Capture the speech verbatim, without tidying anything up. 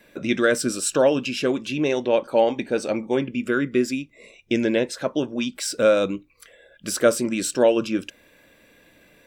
The address is astrology show at gmail dot com because I'm going to be very busy in the next couple of weeks um, discussing the astrology of